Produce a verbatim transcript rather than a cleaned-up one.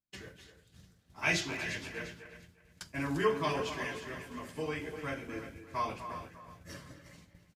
trips, high school transcript, and a real college transcript from a fully accredited college program.